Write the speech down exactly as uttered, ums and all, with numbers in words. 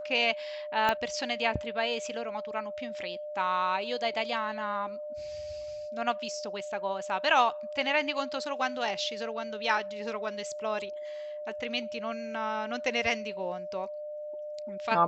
che eh, persone di altri paesi loro maturano più in fretta. Io da italiana mh, non ho visto questa cosa, però te ne rendi conto solo quando esci, solo quando viaggi, solo quando esplori, altrimenti non, eh, non te ne rendi conto. No,